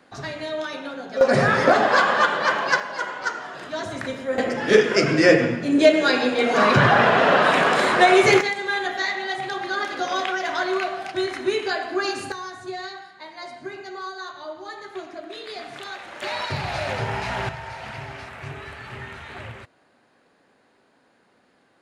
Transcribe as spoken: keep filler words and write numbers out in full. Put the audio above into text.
China wine, no, no. Yours is different. Indian. Indian wine, Indian wine. Ladies and gentlemen, the fabulous. No, we don't have to go all the way to Hollywood. We've, we've got great stars here, and let's bring them all up. Our wonderful comedians for today.